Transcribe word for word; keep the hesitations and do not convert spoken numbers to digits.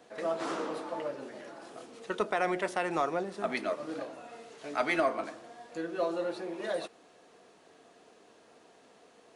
Sir तो parameter सारे normal है सर? अभी नॉर्मल है, अभी नॉर्मल है। फिर भी ऑब्जर्वेशन के लिए